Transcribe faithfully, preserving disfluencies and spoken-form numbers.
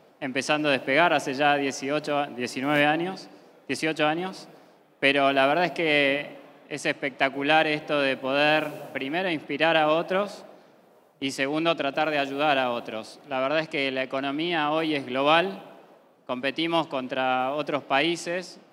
empezando a despegar hace ya dieciocho, diecinueve años, dieciocho años, pero la verdad es que es espectacular esto de poder, primero, inspirar a otros y segundo, tratar de ayudar a otros. La verdad es que la economía hoy es global, competimos contra otros países